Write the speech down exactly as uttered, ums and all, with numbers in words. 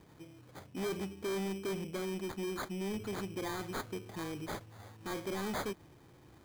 e obtenho o perdão dos meus muitos e graves pecados. A graça